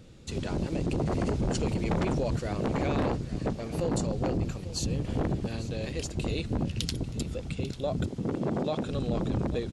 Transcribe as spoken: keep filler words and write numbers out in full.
Too dynamic. I'm just going to give you a brief walk around the car. Um, full tour will be coming soon. And uh, here's the key. Flip key, lock, lock and unlock and boot.